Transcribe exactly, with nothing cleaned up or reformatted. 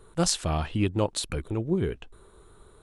Thus far he had not spoken a word.